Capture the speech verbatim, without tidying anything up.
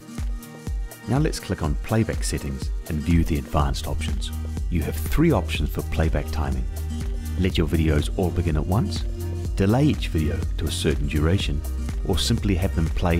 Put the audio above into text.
Now let's click on Playback Settings and view the advanced options. You have three options for playback timing. Let your videos all begin at once, delay each video to a certain duration, or simply have them play